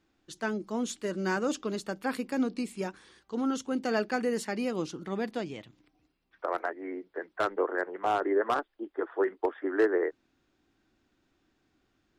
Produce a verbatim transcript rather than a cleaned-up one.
Están consternados con esta trágica noticia, como nos cuenta el alcalde de Sariegos, Roberto Ayer. Estaban allí intentando reanimar y demás, y que fue imposible de...